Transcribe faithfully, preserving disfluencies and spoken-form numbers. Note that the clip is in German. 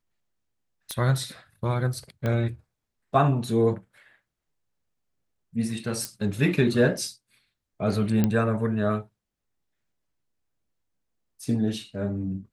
Das war ganz, war ganz äh, spannend, so wie sich das entwickelt jetzt. Also die Indianer wurden ja ziemlich ähm,